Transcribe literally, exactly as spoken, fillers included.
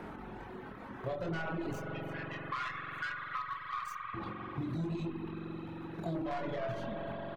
Watanabe is defended by Midori Kobayashi.